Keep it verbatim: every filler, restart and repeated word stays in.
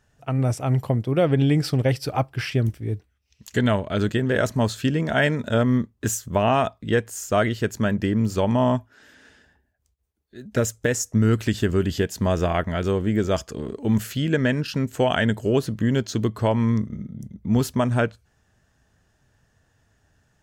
anders ankommt, oder? Wenn links und rechts so abgeschirmt wird. Genau, also gehen wir erstmal aufs Feeling ein. Ähm, es war jetzt, sage ich jetzt mal, in dem Sommer das Bestmögliche, würde ich jetzt mal sagen. Also wie gesagt, um viele Menschen vor eine große Bühne zu bekommen, muss man halt